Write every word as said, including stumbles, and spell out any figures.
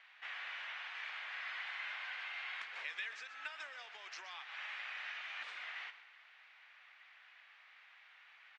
And there's another elbow drop.